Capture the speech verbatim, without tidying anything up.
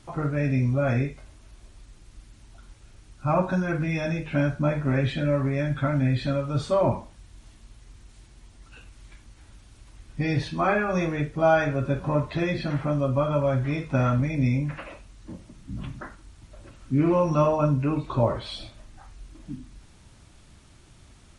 pervading light, how can there be any transmigration or reincarnation of the soul? He smilingly replied with a quotation from the Bhagavad Gita, meaning, "You will know in due course."